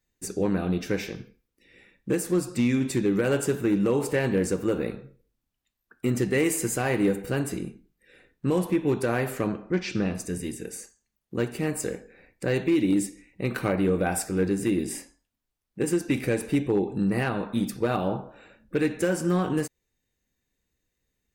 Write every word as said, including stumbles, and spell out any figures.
or malnutrition. This was due to the relatively low standards of living. In today's society of plenty, most people die from rich man's diseases, like cancer, diabetes, and cardiovascular disease. This is because people now eat well, but it does not necessarily